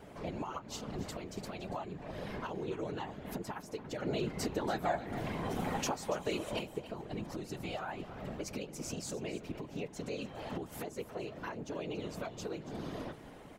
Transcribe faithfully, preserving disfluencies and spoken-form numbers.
in March in twenty twenty-one, and we're on a fantastic journey to deliver trustworthy, ethical and inclusive A I. It's great to see so many people here today, both physically and joining us virtually.